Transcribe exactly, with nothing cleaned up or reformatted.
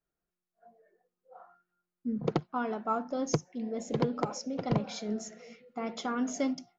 All about those invisible cosmic connections that transcend